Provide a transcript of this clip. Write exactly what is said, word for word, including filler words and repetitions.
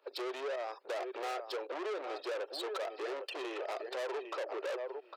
Najeriya da na jamhuriyar Nijar suka yanke a taruka guda